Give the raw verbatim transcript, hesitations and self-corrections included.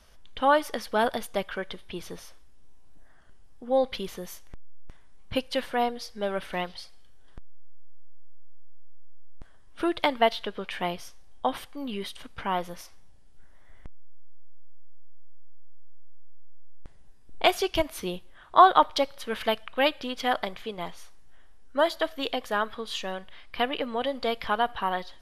toys as well as decorative pieces. Wall pieces, picture frames, mirror frames. Fruit and vegetable trays, often used for prizes. As you can see, all objects reflect great detail and finesse. Most of the examples shown carry a modern-day color palette